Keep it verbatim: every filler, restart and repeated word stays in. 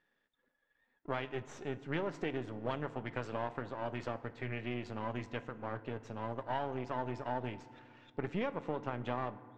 Right, it's, it's, real estate is wonderful because it offers all these opportunities and all these different markets and all, the, all these, all these, all these. But if you have a full-time job,